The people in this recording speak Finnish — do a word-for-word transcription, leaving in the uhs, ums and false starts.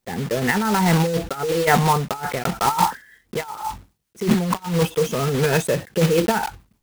käytäntöön. Älä lähde muuttaa liian montaa kertaa. Ja sitten mun kannustus on myös, että kehitä